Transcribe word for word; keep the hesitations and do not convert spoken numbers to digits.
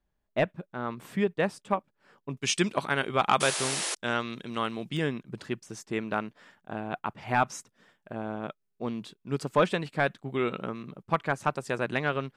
App ähm, für Desktop und bestimmt auch einer Überarbeitung ähm, im neuen mobilen Betriebssystem dann äh, ab Herbst. Äh, und nur zur Vollständigkeit, Google ähm, Podcast hat das ja seit längerem